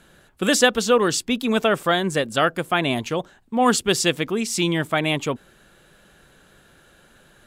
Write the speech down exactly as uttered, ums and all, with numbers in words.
For this episode, we're speaking with our friends at Zarka Financial, more specifically, Senior Financial.